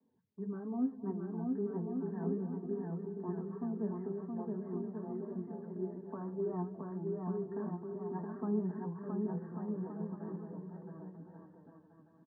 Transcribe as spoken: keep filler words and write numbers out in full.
Llamamos mañana y na kufanya kwa ajili ya kuandika na kufanya kufanya kufanya